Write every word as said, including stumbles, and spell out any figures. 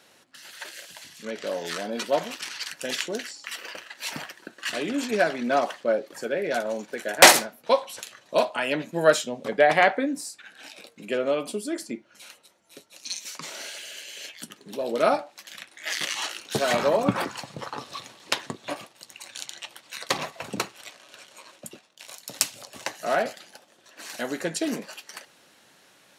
Make a one inch bubble, French twist. I usually have enough, but today I don't think I have enough. Oops. Oh, I am a professional. If that happens, you get another two sixty. Blow it up. Tie it off. Alright, and we continue.